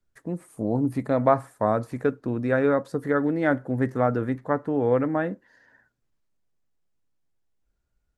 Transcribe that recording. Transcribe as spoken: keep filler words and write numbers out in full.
Fica um forno, fica abafado, fica tudo. E aí a pessoa fica agoniada com o ventilador vinte e quatro horas, mas